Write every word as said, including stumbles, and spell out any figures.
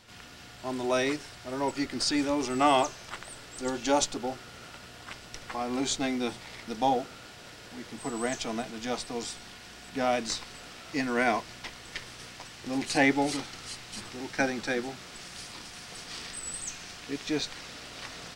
on the lathe. I don't know if you can see those or not. They're adjustable. By loosening the, the bolt, we can put a wrench on that and adjust those guides in or out. A little table, a little cutting table. It just